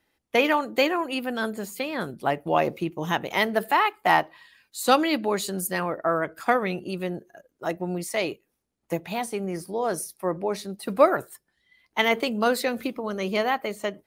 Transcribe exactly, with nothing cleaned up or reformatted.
They don't, they don't even understand like why people have it. And the fact that so many abortions now are, are occurring, even like when we say they're passing these laws for abortion to birth. And I think most young people, when they hear that, they said,